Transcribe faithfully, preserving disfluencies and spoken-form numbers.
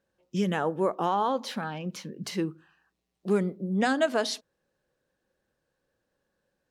You know, we're all trying to, to we're none of us